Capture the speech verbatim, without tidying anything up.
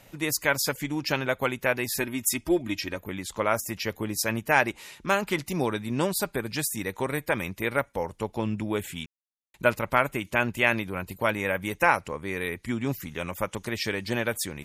Di scarsa fiducia nella qualità dei servizi pubblici, da quelli scolastici a quelli sanitari, ma anche il timore di non saper gestire correttamente il rapporto con due figli. D'altra parte, i tanti anni durante i quali era vietato avere più di un figlio hanno fatto crescere generazioni